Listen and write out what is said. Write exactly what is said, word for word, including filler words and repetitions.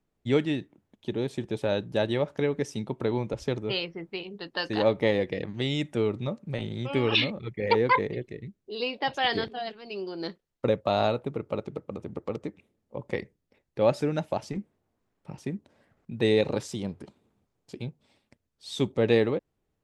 Y oye, quiero decirte, o sea, ya llevas creo que cinco preguntas, ¿cierto? Sí, sí, sí, te Sí, toca. ok, ok. Mi turno, mi turno. Ok, ok, ok. Lista Así para no que saberme ninguna. prepárate, prepárate, prepárate, prepárate. Ok. Te voy a hacer una fácil, fácil, de reciente, ¿sí? Superhéroe.